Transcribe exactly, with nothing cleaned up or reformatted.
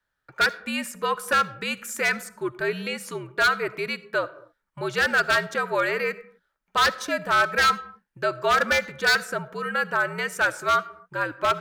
म्हाका तीस बॉक्सां बिग सॅम्स गोठयल्लीं सुंगटां व्यतिरीक्त म्हज्या नगांच्या वळेरेंत पांचशें धा ग्राम द गॉरमेट जार संपूर्ण धान्य सासवां घालपाक